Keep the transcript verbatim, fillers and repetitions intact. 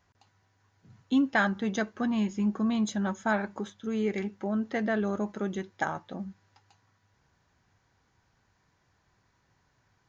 Intanto i giapponesi incominciano a far costruire il ponte da loro progettato.